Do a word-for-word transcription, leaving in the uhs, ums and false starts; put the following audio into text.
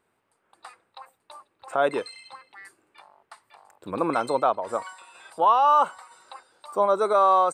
差一点，怎么那么难中大宝藏？哇，中了这个